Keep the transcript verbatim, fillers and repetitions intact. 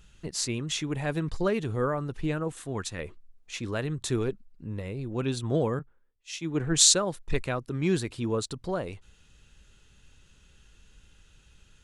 It seemed she would have him play to her on the pianoforte. She led him to it, nay, what is more, she would herself pick out the music he was to play.